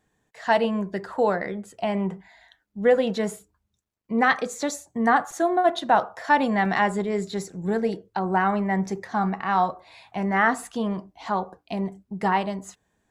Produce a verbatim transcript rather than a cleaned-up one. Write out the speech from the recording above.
cutting the cords and really just not, it's just not so much about cutting them as it is just really allowing them to come out and asking help and guidance.